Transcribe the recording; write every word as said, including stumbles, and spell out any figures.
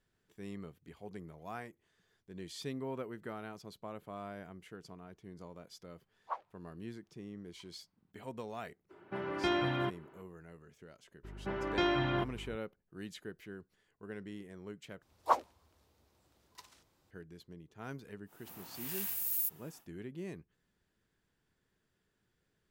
theme of Beholding the Light, the new single that we've got out. It's on Spotify. I'm sure it's on iTunes, all that stuff from our music team. It's just Behold the Light. We see that theme over and over throughout Scripture. So today, I'm going to shut up, read Scripture. We're going to be in Luke chapter. Heard this many times every Christmas season. Let's do it again.